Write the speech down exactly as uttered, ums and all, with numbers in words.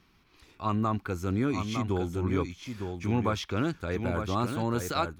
anlam kazanıyor, anlam içi dolduruyor. Içi dolduruyor. Cumhurbaşkanı Tayyip Cumhurbaşkanı Erdoğan sonrası Tayyip AK